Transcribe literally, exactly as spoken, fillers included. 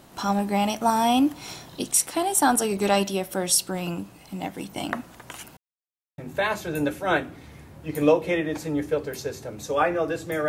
pomegranate line. It kind of sounds like a good idea for spring and everything. And faster than the front, you can locate it, it's in your filter system. So I know this mirror